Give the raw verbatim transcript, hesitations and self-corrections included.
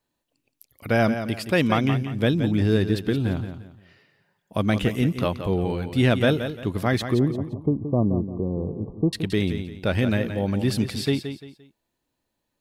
Og der er ekstremt mange valgmuligheder i det spil her. Og man kan ændre på de her valg. Du kan faktisk gå ud og se sådan et fiskeben derhen af, hvor man ligesom kan se,